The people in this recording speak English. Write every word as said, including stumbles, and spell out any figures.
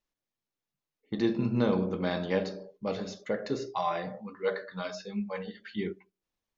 He didn't know the man yet, but his practiced eye would recognize him when he appeared.